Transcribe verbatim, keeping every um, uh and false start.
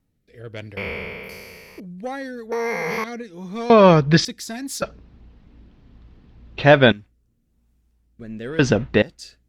Airbender. Why are, why, how did, oh, The Sixth Sense? Kevin, when there is a bit